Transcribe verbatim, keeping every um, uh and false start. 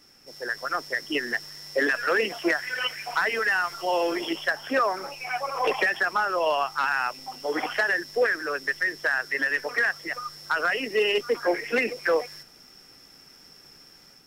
no se la conoce aquí en la, en la provincia. Hay una movilización que se ha llamado a movilizar al pueblo en defensa de la democracia a raíz de este conflicto